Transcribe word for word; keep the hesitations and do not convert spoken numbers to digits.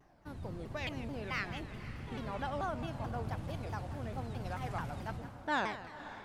Của người quen người làng ấy thì nó đỡ hơn, đi còn đâu chẳng biết người ta có khu này không thì người ta hay bảo là người ta cũng